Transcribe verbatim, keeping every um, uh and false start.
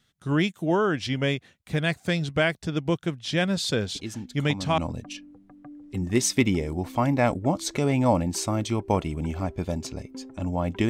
Greek words. You may connect things back to the book of Genesis. Isn't you may talk knowledge. In this video, we'll find out what's going on inside your body when you hyperventilate and why doing